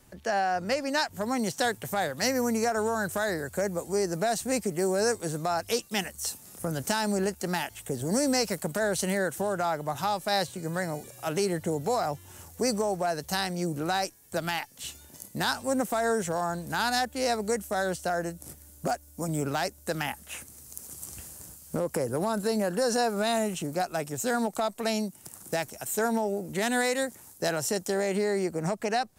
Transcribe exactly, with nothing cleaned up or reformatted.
But, uh, maybe not from when you start the fire. Maybe when you got a roaring fire you could, but we, the best we could do with it was about eight minutes from the time we lit the match. Because when we make a comparison here at Four Dog about how fast you can bring a, a liter to a boil, we go by the time you light the match. Not when the fire is roaring, not after you have a good fire started, but when you light the match. Okay, the one thing that does have advantage, you've got like your thermal coupling, that a thermal generator, that'll sit there right here. You can hook it up